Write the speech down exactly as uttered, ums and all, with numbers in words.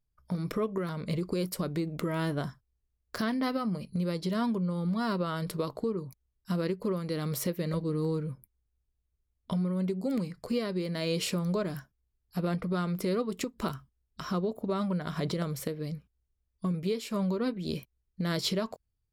omu program erikwetwa Big Brother, kandi abamwe nibagira ngu n'omwe abantu bakuru abari kurondera Museveni obururu. Omurundi gumwe kuyabiye nayeshongora, abantu bamuteera obucupa ahabw'okuba ngu nahagira Museveni. Omu byeshongoro bye nakira